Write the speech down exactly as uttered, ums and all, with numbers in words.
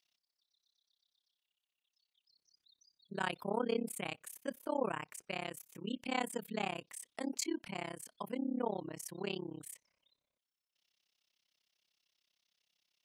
Like all insects, the thorax bears three pairs of legs and two pairs of enormous wings.